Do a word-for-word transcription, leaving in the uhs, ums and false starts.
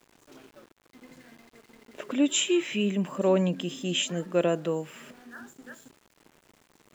включи фильм хроники хищных городов